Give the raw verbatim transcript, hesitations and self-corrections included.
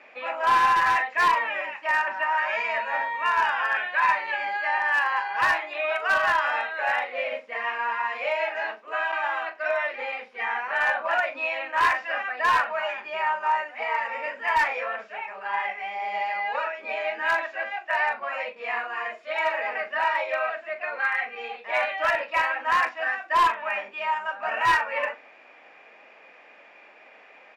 плакались, жаи расплакались, они плакались и расплакались. Вот не наше с тобой дело, серых заюшек ловить. Не наше с тобой дело, серых заюшек ловить. Только наше с тобой дело, бравый